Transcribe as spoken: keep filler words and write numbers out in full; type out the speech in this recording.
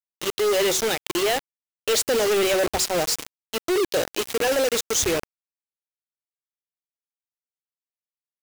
y tú eres una cría, esto no debería haber pasado así. Y punto, y final de la discusión.